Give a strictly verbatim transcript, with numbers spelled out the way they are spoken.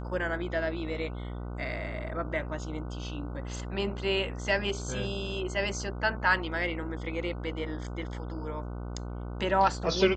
ancora una vita da vivere, eh, vabbè, quasi venticinque, mentre se avessi, eh. se avessi ottanta anni magari non mi fregherebbe del, del futuro, però a sto punto